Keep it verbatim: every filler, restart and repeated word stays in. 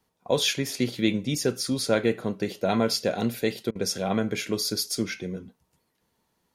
Ausschließlich wegen dieser Zusage konnte ich damals der Anfechtung des Rahmenbeschlusses zustimmen.